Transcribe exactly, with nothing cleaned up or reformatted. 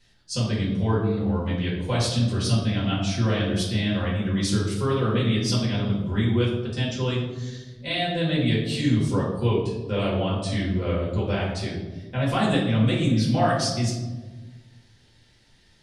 something important, or maybe a question for something I'm not sure I understand or I need to research further, or maybe it's something I don't agree with potentially, and then maybe a cue for a quote that I want to uh, go back to. And I find that, you know, making these marks is